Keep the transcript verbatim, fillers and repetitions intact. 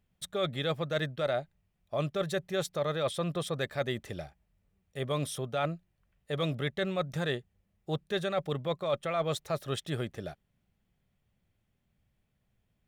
ଙ୍କ ଗିରଫଦାରୀ ଦ୍ୱାରା ଅନ୍ତର୍ଜାତୀୟ ସ୍ତରରେ ଅସନ୍ତୋଷ ଦେଖାଦେଇଥିଲା ଏବଂ ସୁଦାନ ଏବଂ ବ୍ରିଟେନ ମଧ୍ୟରେ ଉତ୍ତେଜନାପୂର୍ବକ ଅଚଳାବସ୍ଥା ସୃଷ୍ଟି ହୋଇଥିଲା ।